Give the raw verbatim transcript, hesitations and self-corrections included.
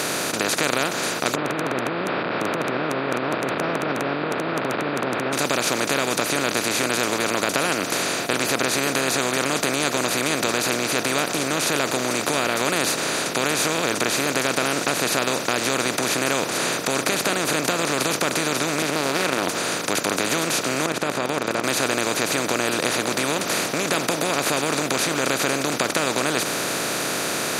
de Esquerra ha conocido que el socio en el gobierno estaba planteando una cuestión de confianza para someter a votación las decisiones del gobierno catalán. El vicepresidente de ese gobierno tenía conocimiento de esa iniciativa y no se la comunicó a Aragonès. Por eso, el presidente catalán ha cesado a Jordi Puigneró. ¿Por qué están enfrentados los dos partidos de un mismo gobierno? Pues porque Junts no está a favor de la mesa de negociación con el Ejecutivo, ni tampoco a favor de un posible referéndum pactado con el Estado.